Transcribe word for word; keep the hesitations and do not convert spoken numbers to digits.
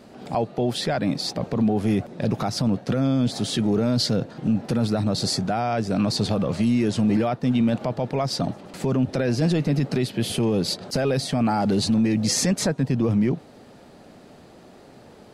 ao povo cearense, para promover educação no trânsito, segurança no trânsito das nossas cidades, das nossas rodovias, um melhor atendimento para a população. Foram trezentas e oitenta e três pessoas selecionadas no meio de cento e setenta e dois mil.